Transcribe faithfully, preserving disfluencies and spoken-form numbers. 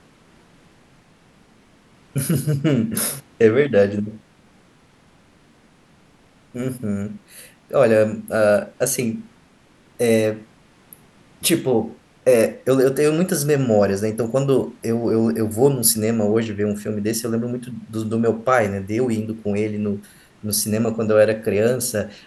É verdade, né? Uhum. Olha, ah, assim, tipo, é, eu, eu tenho muitas memórias, né? Então, quando eu, eu, eu vou num cinema hoje ver um filme desse, eu lembro muito do, do meu pai, né? De eu indo com ele no, no cinema quando eu era criança.